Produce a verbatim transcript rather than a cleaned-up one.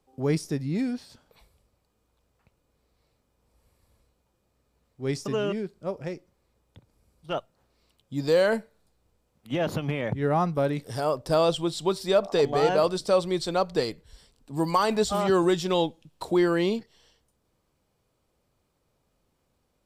Wasted Youth. Wasted Hello. Youth. Oh, hey. What's up? You there? Yes, I'm here. You're on, buddy. Hell, tell us what's what's the update, uh, babe. Eldest tells me it's an update. Remind us uh, of your original query.